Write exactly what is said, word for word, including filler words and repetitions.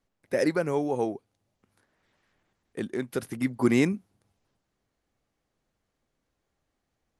تقريبا هو هو. الانتر تجيب جونين